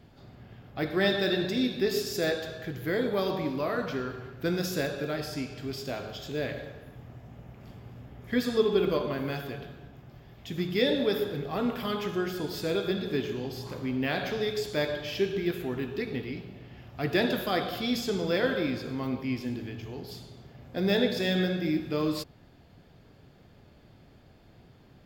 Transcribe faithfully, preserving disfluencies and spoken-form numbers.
I grant that indeed this set could very well be larger than the set that I seek to establish today. Here's a little bit about my method. To begin with an uncontroversial set of individuals that we naturally expect should be afforded dignity, identify key similarities among these individuals, and then examine the, those